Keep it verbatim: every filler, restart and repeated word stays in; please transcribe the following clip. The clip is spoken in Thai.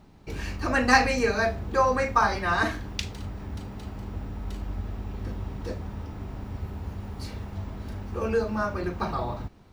ถ้ามันได้ไม่เยอะโดไม่ไปนะโดเลือกมากไปหรือเปล่าอ่ะ